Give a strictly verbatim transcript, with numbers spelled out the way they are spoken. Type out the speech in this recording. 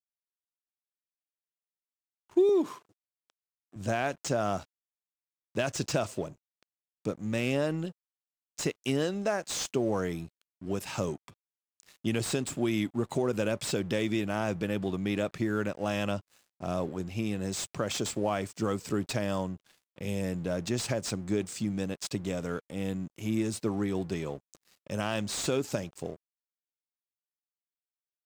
Whew. That, uh, that's a tough one. But man, to end that story with hope. You know, since we recorded that episode, Davey and I have been able to meet up here in Atlanta uh, when he and his precious wife drove through town and uh, just had some good few minutes together. And he is the real deal. And I am so thankful